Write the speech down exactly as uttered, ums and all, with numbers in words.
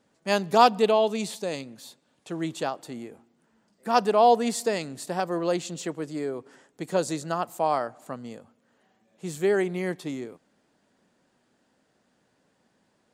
Man, God did all these things to reach out to you. God did all these things to have a relationship with you because He's not far from you. He's very near to you.